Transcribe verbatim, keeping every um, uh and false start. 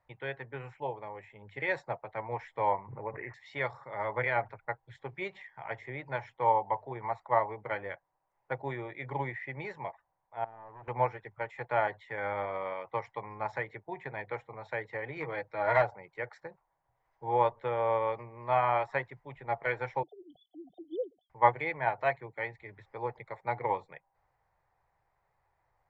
И то это, безусловно, очень интересно, потому что вот из всех вариантов, как поступить, очевидно, что Баку и Москва выбрали такую игру эвфемизмов. Вы можете прочитать то, что на сайте Путина, и то, что на сайте Алиева, это разные тексты. Вот, на сайте Путина произошел во время атаки украинских беспилотников на Грозный.